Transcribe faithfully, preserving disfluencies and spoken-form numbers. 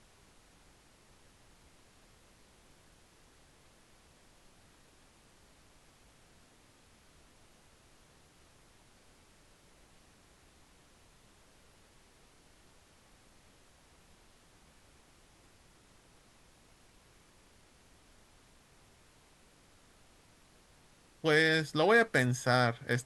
Pues lo voy a pensar.